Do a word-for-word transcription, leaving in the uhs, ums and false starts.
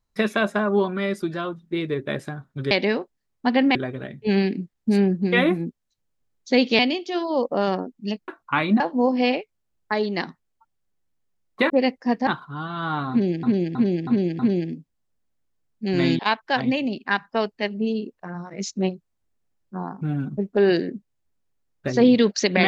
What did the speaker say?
ऐसा सा वो हमें सुझाव दे देता है, ऐसा मुझे कह रहे हो, मगर मैं लग रहा है। हम्म हम्म क्या हम्म है? हम्म सही कहने जो आ, आईना? वो है आईना क्या? पे रखा था। हाँ हम्म हाँ हम्म हाँ हम्म हाँ हम्म हाँ। हम्म हम्म नहीं। आपका नहीं। नहीं नहीं, आपका उत्तर भी आ, इसमें आ, हम्म। बिल्कुल सही सही रूप से बैठ